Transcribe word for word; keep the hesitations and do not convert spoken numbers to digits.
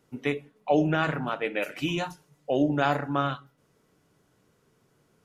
o un arma de energía o un arma